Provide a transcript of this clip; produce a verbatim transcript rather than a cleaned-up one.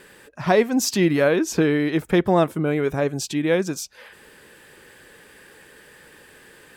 Haven Studios, who, if people aren't familiar with Haven Studios, it's